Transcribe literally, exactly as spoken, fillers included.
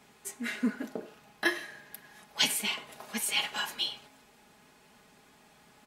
What's that? What's that above me?